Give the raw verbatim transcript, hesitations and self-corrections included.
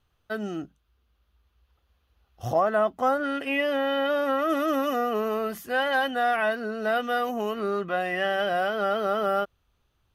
خلق الإنسان علمه البيان